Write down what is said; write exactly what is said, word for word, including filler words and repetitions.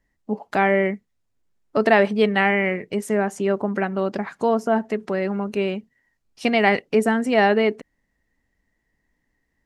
buscar otra vez llenar ese vacío comprando otras cosas, te puede como que generar esa ansiedad de